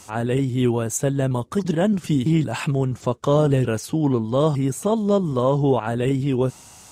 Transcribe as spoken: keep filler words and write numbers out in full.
عليه وسلم قدرا فيه لحم، فقال رسول الله صلى الله عليه وسلم